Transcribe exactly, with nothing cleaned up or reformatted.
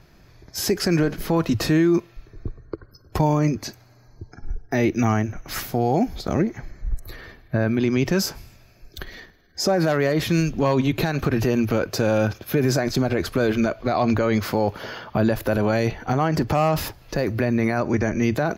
six hundred forty-two point eight nine four, sorry, uh, millimeters. Size variation, well, you can put it in, but uh, for this antimatter explosion that, that I'm going for, I left that away. Align to path, take blending out, we don't need that.